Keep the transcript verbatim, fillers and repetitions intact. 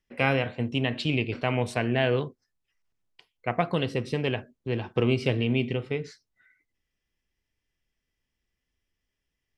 acá de Argentina a Chile, que estamos al lado, capaz con excepción de las, de las provincias limítrofes,